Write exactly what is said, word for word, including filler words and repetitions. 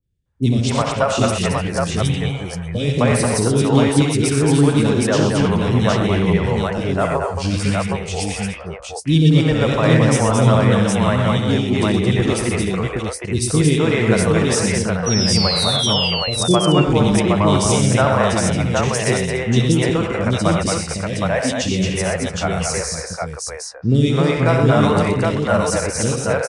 и масштаб системы изменений. Поэтому социологи исходят для лучшего понимания его этапов жизненных обществ. Именно поэтому основное внимание и уделили истории, которые связаны с пониманием, поскольку не принимал самое участие не только корпоративных, членов КПСС, но и как народ, как народ,